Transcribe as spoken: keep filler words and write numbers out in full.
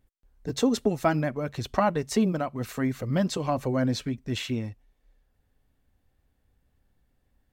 The TalkSport Fan Network is proudly teaming up with Free for Mental Health Awareness Week this year.